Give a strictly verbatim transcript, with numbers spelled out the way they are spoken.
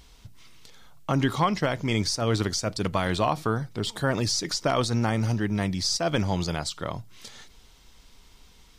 Under contract, meaning sellers have accepted a buyer's offer, there's currently six thousand nine hundred ninety-seven homes in escrow.